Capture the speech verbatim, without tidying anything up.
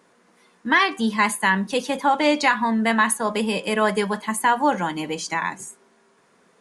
مردی هستم که کتاب جهان به مثابه اراده و تصور را نوشته است.